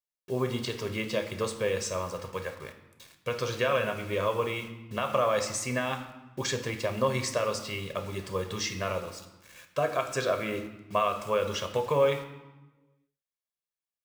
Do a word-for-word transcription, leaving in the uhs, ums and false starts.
Uvidíte to dieťa, keď dospeje, sa vám za to poďakuje. Pretože ďalej nám Biblia hovorí, napravaj si syna, ušetrí ťa mnohých starostí a bude tvoje duši na radosť. Tak, ak chceš, aby mala tvoja duša pokoj,